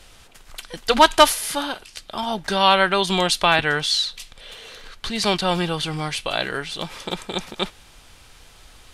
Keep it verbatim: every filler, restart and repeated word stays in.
What the fuck? Oh god, are those more spiders? Please don't tell me those are more spiders.